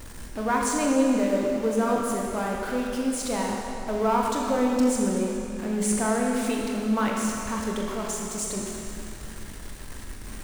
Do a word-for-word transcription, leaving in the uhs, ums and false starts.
A rattling window was answered by a creaking stair, a rafter groaned dismally, and the scurrying feet of mice pattered across the distance.